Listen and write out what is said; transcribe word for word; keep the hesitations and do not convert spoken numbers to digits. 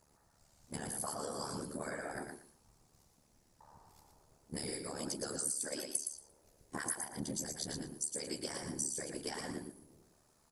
and I follow along the corridor. Now you're going to go straight past that intersection, straight again, straight again.